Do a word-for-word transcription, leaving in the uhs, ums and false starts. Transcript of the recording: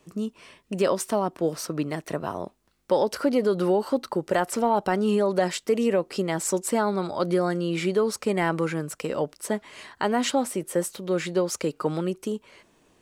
dní, kde ostala pôsobiť natrvalo. Po odchode do dôchodku pracovala pani Hilda štyri roky na sociálnom oddelení židovskej náboženskej obce a našla si cestu do židovskej komunity,